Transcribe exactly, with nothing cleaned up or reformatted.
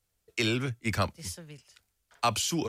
elleve i kampen. Det er så vildt. Absurd